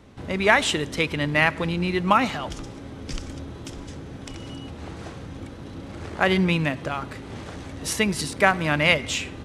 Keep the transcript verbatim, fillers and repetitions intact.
Maybe I should have taken a nap when you needed my help. I didn't mean that, Doc. This thing's just got me on edge.